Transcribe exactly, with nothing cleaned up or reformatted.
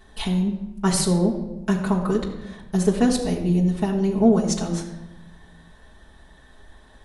came, I saw, I conquered, as the first baby in the family always does.